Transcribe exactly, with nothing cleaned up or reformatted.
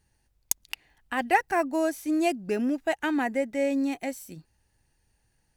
Aɖakago si nye gbemu ƒe amadede nye esi.